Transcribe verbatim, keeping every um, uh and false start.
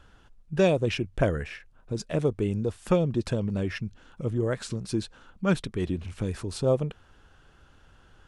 There they should perish, has ever been the firm determination of your Excellency's most obedient and faithful servant,